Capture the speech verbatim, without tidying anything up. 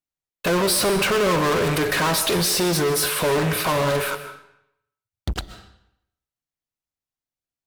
There was some turnover in the cast in seasons four and five.